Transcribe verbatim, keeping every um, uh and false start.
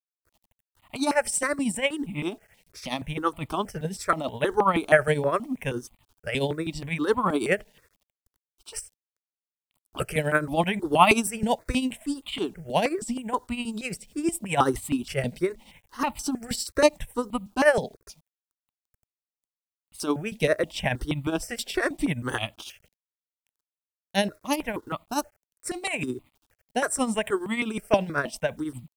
And you have Sami Zayn here, champion of the continents, trying to liberate everyone, because they all need to be liberated. Just looking around wondering, why is he not being featured? Why is he not being used? He's the I C champion. Have some respect for the belt. So we get a champion versus champion match. And I don't know, that, to me, that sounds like a really fun match that we've